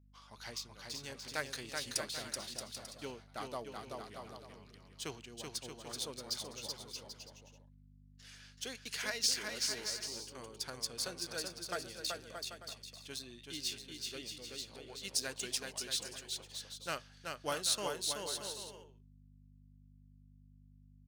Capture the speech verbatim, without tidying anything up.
好开心，今天不但可以提早洗澡，又达到我达到我要的，所以我觉得完成完售真的超爽。所以一开始开始呃餐车，甚至在半年前，就是疫情疫情的严重的时候，我一直在追求追求追求。那那完售完售